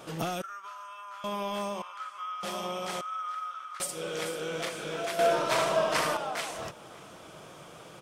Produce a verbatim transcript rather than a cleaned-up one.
ارباب